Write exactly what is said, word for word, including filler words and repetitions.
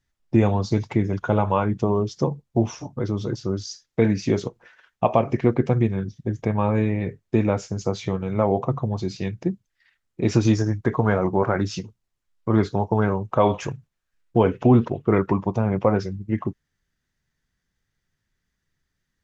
digamos, el que es el calamar y todo esto, uf, eso, es- eso es delicioso. Aparte, creo que también el, el tema de, de la sensación en la boca, cómo se siente, eso sí se siente comer algo rarísimo, porque es como comer un caucho o el pulpo, pero el pulpo también me parece muy rico.